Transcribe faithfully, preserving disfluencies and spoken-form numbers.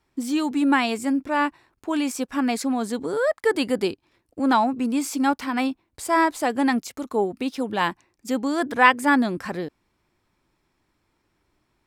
जिउ बीमा एजेन्टफ्रा पलिसि फान्नाय समाव जोबोद गोदै गोदै, उनाव बिनि सिङाव थानाय फिसा फिसा गोनांथिफोरखौ बेखेवब्ला जोबोद राग जानो ओंखारो।